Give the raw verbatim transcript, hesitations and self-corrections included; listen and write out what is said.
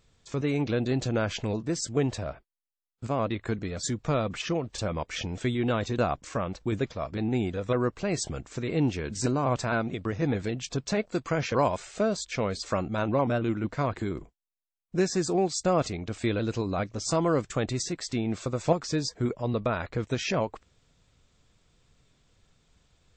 For the England international this winter, Vardy could be a superb short-term option for United up front, with the club in need of a replacement for the injured Zlatan Ibrahimovic to take the pressure off first-choice frontman Romelu Lukaku. This is all starting to feel a little like the summer of twenty sixteen for the Foxes, who, on the back of the shock